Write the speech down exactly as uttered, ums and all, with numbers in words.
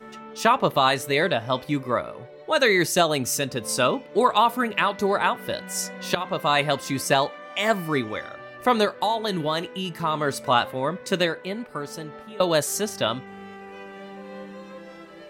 Shopify's there to help you grow. Whether you're selling scented soap or offering outdoor outfits, Shopify helps you sell everywhere. From their all-in-one e-commerce platform to their in-person P O S system,